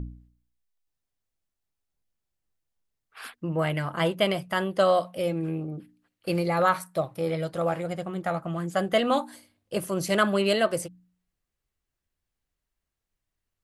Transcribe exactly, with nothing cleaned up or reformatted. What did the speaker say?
Bueno, ahí tenés tanto em, en el Abasto, que era el otro barrio que te comentaba, como en San Telmo, eh, funciona muy bien lo que se